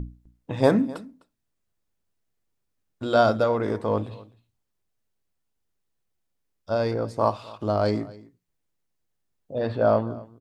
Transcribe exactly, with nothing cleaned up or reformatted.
هند. لا، دوري ايطالي. ايوه صح، لعيب. ماشي يا عم.